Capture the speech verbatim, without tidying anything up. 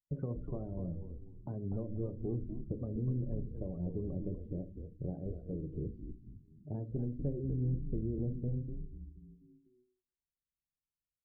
Echo Squire, I'm not your host, but my name is still Adam. I did check, that is still the case. I have some exciting news for you listeners.